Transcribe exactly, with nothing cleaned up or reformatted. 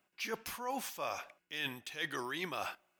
Japrofa integerrima.